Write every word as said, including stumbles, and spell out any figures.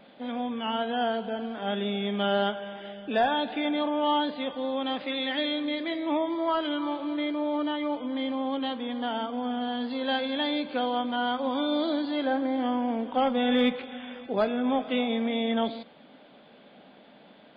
لهم عذابا أليما لكن الراسخون في العلم منهم والمؤمنون يؤمنون بما أنزل إليك وما أنزل من قبلك والمقيمين الصلاة